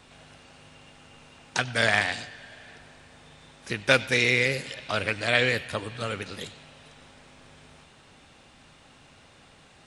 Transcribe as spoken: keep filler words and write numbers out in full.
அந்த திட்டத்தையே அவர்கள் நிறைவேற்ற முன்வரவில்லை.